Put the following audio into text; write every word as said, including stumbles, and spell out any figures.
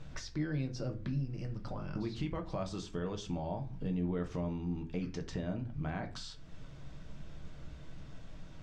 experience of being in the class? We keep our classes fairly small, anywhere from eight to ten max.